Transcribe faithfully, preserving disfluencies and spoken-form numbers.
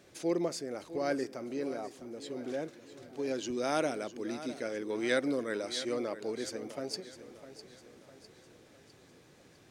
Formas en las cuales también la Fundación Blair puede ayudar a la política del gobierno en relación a pobreza e infancia.